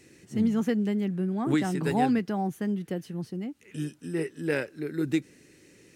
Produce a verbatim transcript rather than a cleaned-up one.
C'est une mise en scène de Daniel Benoît, oui, qui est un grand Daniel... metteur en scène du théâtre subventionné. Le, le, le, le, dé...